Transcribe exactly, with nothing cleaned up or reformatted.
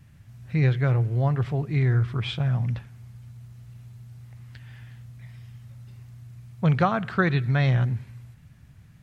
He has got a wonderful ear for sound. When God created man,